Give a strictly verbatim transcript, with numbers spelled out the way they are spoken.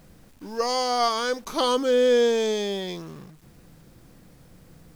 Rah, I'm coming!